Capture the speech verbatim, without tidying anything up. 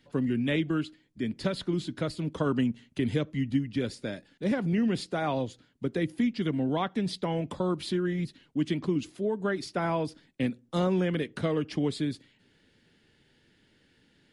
from your neighbors, then Tuscaloosa Custom Curbing can help you do just that. They have numerous styles, but they feature the Moroccan Stone Curb Series, which includes four great styles and unlimited color choices.